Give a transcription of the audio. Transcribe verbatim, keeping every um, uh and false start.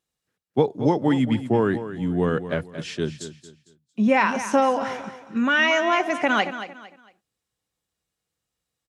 What what were you before you were F the Shoulds? Yeah, so my life is kind of like